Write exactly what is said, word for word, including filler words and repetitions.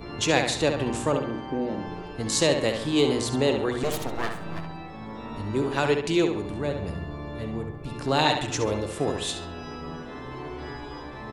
Jack stepped in front of his band and said that he and his men were used to wrestling and knew how to deal with the Redmen and would be glad to join the force.